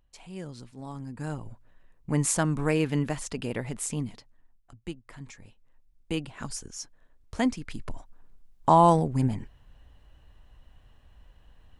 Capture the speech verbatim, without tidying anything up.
Tales of long ago, when some brave investigator had seen it. A big country, big houses, plenty people, all women.